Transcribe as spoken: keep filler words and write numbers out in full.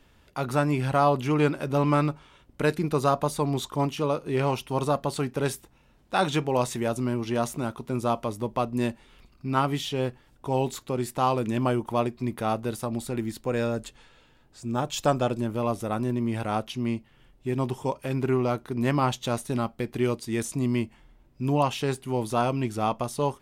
Ak za nich hral Julian Edelman, pred týmto zápasom mu skončil jeho štvorzápasový trest, takže bolo asi viac menej už jasné, ako ten zápas dopadne. Navyše Colts, ktorí stále nemajú kvalitný káder, sa museli vysporiadať s nadštandardne veľa zranenými hráčmi. Jednoducho Andrew Luck nemá šťastie na Patriots, je s nimi nula šesť vo vzájomných zápasoch